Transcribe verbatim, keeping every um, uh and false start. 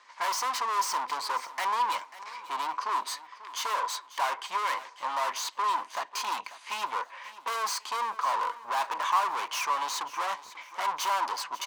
are essentially symptoms of anemia. It includes chills, dark urine, enlarged spleen, fatigue, fever, pale skin color, rapid heart rate, shortness of breath, and jaundice, which